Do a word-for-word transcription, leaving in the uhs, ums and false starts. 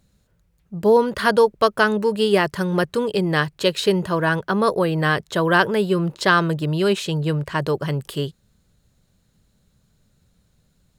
Bomb ꯊꯥꯗꯣꯛꯄ ꯀꯥꯡꯕꯨꯒꯤ ꯌꯥꯊꯪ ꯃꯇꯨꯡ ꯏꯟꯅ ꯆꯦꯛꯁꯤꯟ ꯊꯧꯔꯥꯡ ꯑꯃ ꯑꯣꯏꯅ ꯆꯥꯎꯔꯥꯛꯅ ꯌꯨꯝ ꯆꯥꯝꯃꯒꯤ ꯃꯤꯑꯣꯏꯁꯤꯡ ꯌꯨꯝ ꯊꯥꯗꯣꯛꯍꯟꯈꯤ꯫